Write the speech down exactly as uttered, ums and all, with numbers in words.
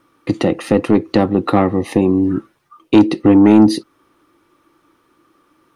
Architect Frederick W. Carver, famed it remains